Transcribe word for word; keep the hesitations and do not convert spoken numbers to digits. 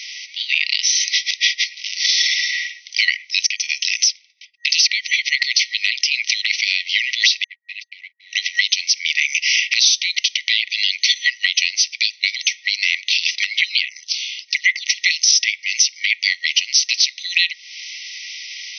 Statements made by regions that supported